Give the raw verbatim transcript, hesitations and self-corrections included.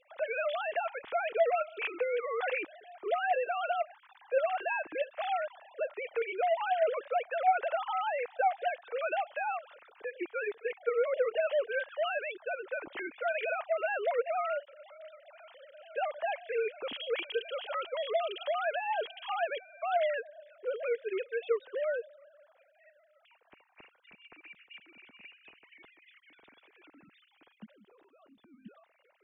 They're gonna line up and try to run team two already. Line it on up. They're on that mid bar. Let's see if we can go higher. Looks like they're on to the high. Southdeck's going up now. fifty thirty-six, the Roto Devils is climbing. seven seven two trying to get up on that lower car. Southdeck seems to complete the circle run. Five as time expires. We'll lose to the official scores.